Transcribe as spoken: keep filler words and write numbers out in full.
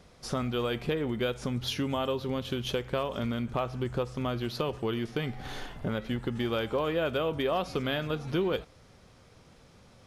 and they're like, hey, we got some shoe models we want you to check out and then possibly customize yourself. What do you think? And if you could be like, oh yeah, that would be awesome, man, let's do it.